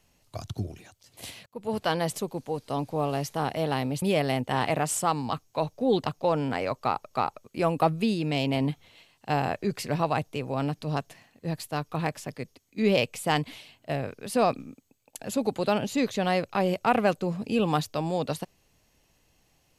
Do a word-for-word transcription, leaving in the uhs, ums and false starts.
kuulijat. Kun puhutaan näistä sukupuuttoon kuolleista eläimistä, mieleen tämä eräs sammakko, kultakonna, joka, jonka viimeinen ö, yksilö havaittiin vuonna tuhatyhdeksänsataakahdeksankymmentäyhdeksän. Ö, se on, sukupuuton syyksi on arveltu ilmastonmuutosta.